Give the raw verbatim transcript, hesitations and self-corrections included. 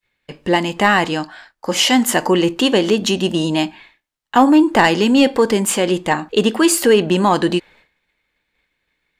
planetario, coscienza collettiva e leggi divine, aumentai le mie potenzialità e di questo ebbi modo di